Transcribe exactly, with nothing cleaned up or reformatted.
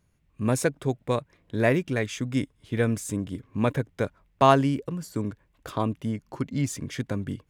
ꯃꯁꯛ ꯊꯣꯛꯄ ꯂꯥꯏꯔꯤꯛ ꯂꯥꯏꯁꯨꯒꯤ ꯍꯤꯔꯝꯁꯤꯡꯒꯤ ꯃꯊꯛꯇ ꯄꯥꯂꯤ ꯑꯃꯁꯨꯡ ꯈꯥꯝꯇꯤ ꯈꯨꯠꯏꯁꯤꯡꯁꯨ ꯇꯝꯕꯤ꯫